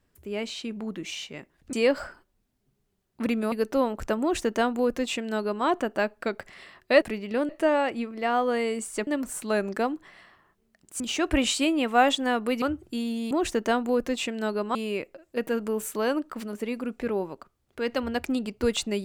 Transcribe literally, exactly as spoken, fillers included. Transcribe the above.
настоящее и будущее. Тех времен готовым к тому, что там будет очень много мата, так как это определенно являлось сленгом. Еще при чтении важно быть и потому, что там будет очень много мата, и этот был сленг внутри группировок. Поэтому на книге точно